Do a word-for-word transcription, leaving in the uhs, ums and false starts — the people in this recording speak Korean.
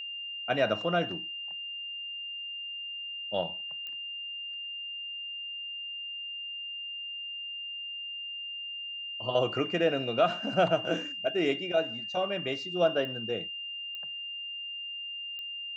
아니야, 나 호날두. 어. 어, 그렇게 되는 건가? 하여튼 얘기가 처음에 메시 좋아한다 했는데